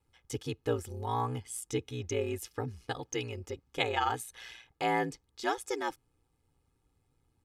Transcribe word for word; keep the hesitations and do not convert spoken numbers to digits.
to keep those long, sticky days from melting into chaos, and just enough